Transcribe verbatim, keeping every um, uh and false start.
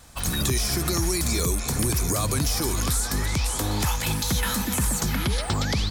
to Sugar Radio with Robin Schulz. Robin Schulz.